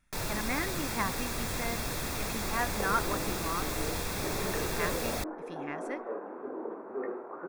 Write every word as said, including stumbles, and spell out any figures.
Can a man be happy, he said, if he has not what he wants? Can he be happy if he has it?